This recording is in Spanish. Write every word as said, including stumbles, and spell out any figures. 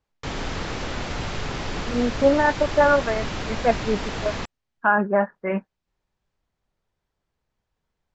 Y sí me ha tocado ver esa crítica. Ah, ya sé.